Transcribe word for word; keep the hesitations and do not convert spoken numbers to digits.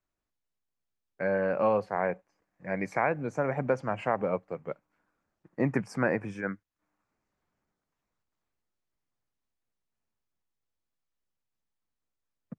اه آه، ساعات. يعني ساعات، بس انا بحب اسمع شعبي اكتر بقى. انت بتسمع ايه في الجيم؟